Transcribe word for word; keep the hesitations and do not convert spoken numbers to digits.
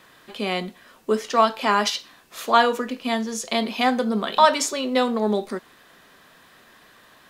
I can withdraw cash, fly over to Kansas, and hand them the money. Obviously, no normal person